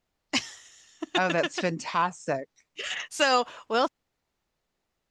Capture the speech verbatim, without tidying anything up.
Oh, that's fantastic. So we'll